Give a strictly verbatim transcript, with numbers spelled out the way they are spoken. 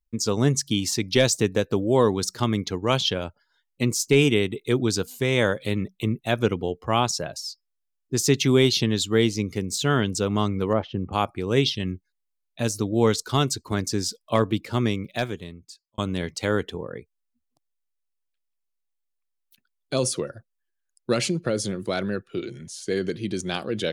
Zelensky suggested that the war was coming to Russia and stated it was a fair and inevitable process. The situation is raising concerns among the Russian population as the war's consequences are becoming evident on their territory. Elsewhere, Russian President Vladimir Putin stated that he does not reject